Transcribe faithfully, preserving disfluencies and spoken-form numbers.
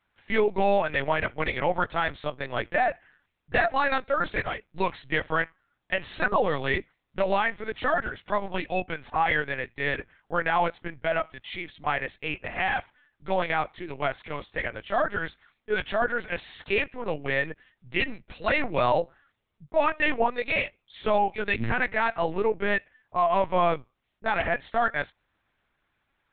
field goal and they wind up winning in overtime, something like that, that line on Thursday night looks different. And similarly, the line for the Chargers probably opens higher than it did, where now it's been bet up to Chiefs minus eight and a half going out to the West Coast to take on the Chargers. The Chargers escaped with a win, didn't play well, but they won the game. So you know, they kind of got a little bit uh, of a, not a head start,